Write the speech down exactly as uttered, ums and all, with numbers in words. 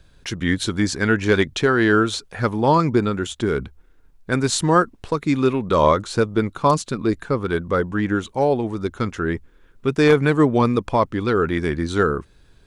Attributes of these energetic terriers have long been understood, and the smart, plucky little dogs have been constantly coveted by breeders all over the country, but they have never won the popularity they deserve.